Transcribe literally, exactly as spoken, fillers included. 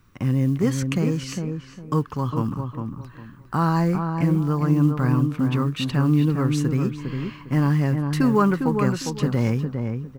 and in this and in case, this case Oklahoma. Oklahoma. I, I am Lillian Brown from Georgetown, Georgetown University, University, and I have and two, I have wonderful, two wonderful guests today. today.